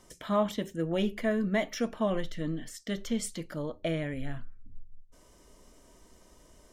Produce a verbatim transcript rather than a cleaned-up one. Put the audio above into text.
It's part of the Waco Metropolitan Statistical Area.